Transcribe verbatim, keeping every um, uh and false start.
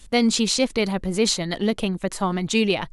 Then she shifted her position, looking for Tom and Julia.